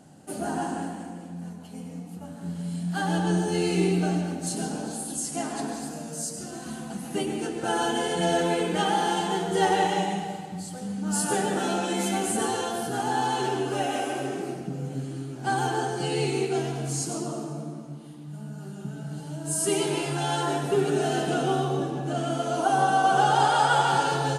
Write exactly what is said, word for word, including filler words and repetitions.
See me running through that open door.